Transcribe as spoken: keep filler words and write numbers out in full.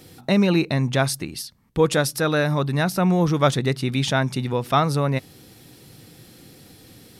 Emily and Justice. Počas celého dňa sa môžu vaše deti vyšantiť vo fanzóne